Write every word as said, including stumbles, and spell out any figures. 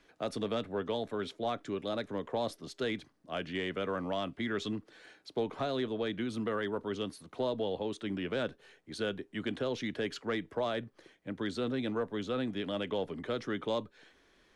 That's an event where golfers flock to Atlantic from across the state. I G A veteran Ron Peterson spoke highly of the way Duesenberry represents the club while hosting the event. He said, "You can tell she takes great pride in presenting and representing the Atlantic Golf and Country Club.